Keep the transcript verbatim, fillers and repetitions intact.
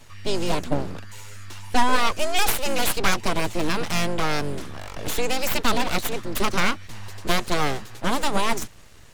P V at home में। तो English English की बात कर रहे थे हम एंड श्रीदेवी से पहले एक्चुअली पूछा था that one of the words